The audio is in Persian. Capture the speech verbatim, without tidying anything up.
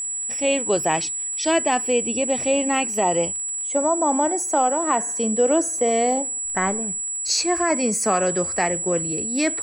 خیر گذشت. شاید دفعه دیگه به خیر نگذره. شما مامان سارا هستین درسته؟ بله. چقدر این سارا دختر گلیه. یه